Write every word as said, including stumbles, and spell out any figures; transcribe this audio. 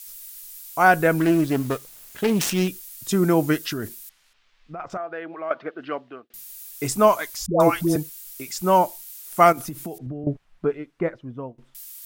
I had them losing, but clean sheet, two nil victory. That's how they would like to get the job done. It's not exciting. It's not fancy football, but it gets results.